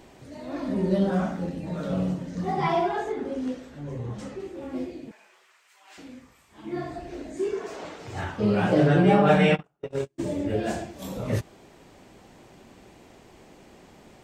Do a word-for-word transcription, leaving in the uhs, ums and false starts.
Nanti apa nih?